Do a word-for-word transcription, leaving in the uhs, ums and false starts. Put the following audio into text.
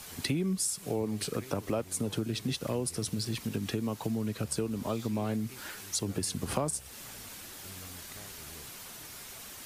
Teams und äh, da bleibt es natürlich nicht aus, dass man sich mit dem Thema Kommunikation im Allgemeinen so ein bisschen befasst.